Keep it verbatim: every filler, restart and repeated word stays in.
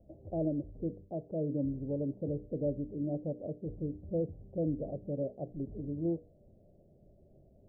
ቃለ መጠይቅ አካሂዶም ዝበሎም ሰለስተ ጋዜጠኛታት አሶሲኤትድ ፕሬስ ከም ዝኣሰረ ኣፍሊጡ ዝብሉ